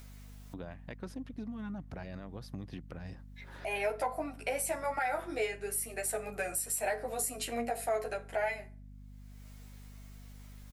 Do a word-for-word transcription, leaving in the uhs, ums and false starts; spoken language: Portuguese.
lugar. É que eu sempre quis morar na praia, né? Eu gosto muito de praia. É, eu tô com... Esse é o meu maior medo, assim, dessa mudança. Será que eu vou sentir muita falta da praia?